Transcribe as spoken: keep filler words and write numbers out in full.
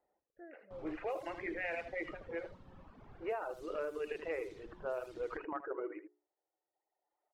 Was twelve Monkeys an adaptation too? Yeah, uh, legit. It's uh, the Chris Marker movie.